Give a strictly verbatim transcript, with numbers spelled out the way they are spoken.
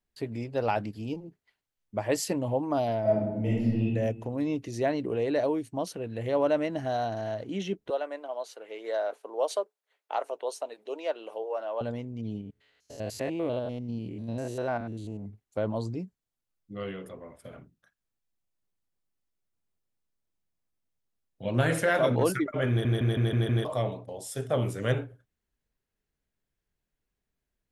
الجديدة العاديين، بحس ان هم من الكوميونيتيز يعني القليلة قوي في مصر، اللي هي ولا منها ايجيبت ولا منها مصر، هي في الوسط، عارفة توسط الدنيا، اللي هو انا ولا مني سامي ولا مني ناس زيادة عن اللزوم. فاهم قصدي؟ ايوه طبعا فاهم. والله فعلا طب قول لي بسبب بقى. ان ان ان ان إن- إن الطاقه متوسطه من زمان.